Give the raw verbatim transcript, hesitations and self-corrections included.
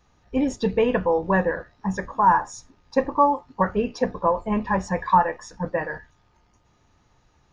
It is debatable whether, as a class, typical or atypical antipsychotics are better.